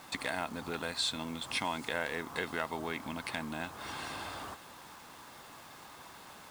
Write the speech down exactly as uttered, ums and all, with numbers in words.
to get out nevertheless, and I'm going to try and get out every other week when I can now.